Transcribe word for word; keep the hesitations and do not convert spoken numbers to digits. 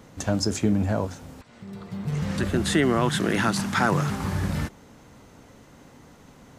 in terms of human health. The consumer ultimately has the power.